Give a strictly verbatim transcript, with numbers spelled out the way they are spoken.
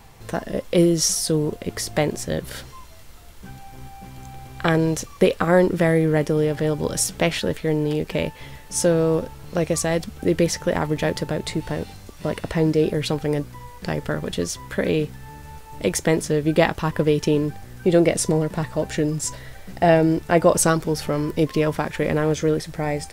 that is so expensive, and they aren't very readily available, especially if you're in the U K. So like I said, they basically average out to about two pound, like a pound eight or something a diaper, which is pretty expensive. You get a pack of eighteen, you don't get smaller pack options. Um, I got samples from A P D L Factory and I was really surprised.